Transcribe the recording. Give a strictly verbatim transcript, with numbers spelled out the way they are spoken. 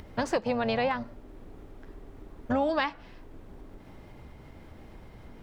หนังสือพิมพ์วันนี้แล้วยังรู้ไหม